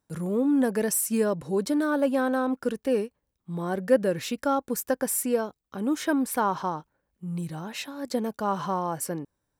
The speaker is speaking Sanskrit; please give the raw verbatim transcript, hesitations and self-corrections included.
रोम्नगरस्य भोजनालयानां कृते मार्गदर्शिकापुस्तकस्य अनुशंसाः निराशाजनकाः आसन्।